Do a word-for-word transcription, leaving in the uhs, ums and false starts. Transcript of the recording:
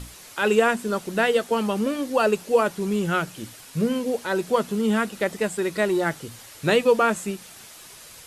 aliasi na kudai ya kwamba Mungu alikuwa atumii haki. Mungu alikuwa atumii haki katika serikali yake. Na hivyo basi